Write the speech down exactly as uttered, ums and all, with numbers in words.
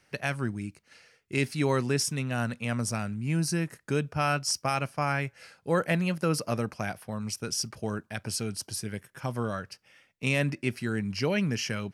every week. If you're listening on Amazon Music, GoodPod, Spotify, or any of those other platforms that support episode-specific cover art. And if you're enjoying the show,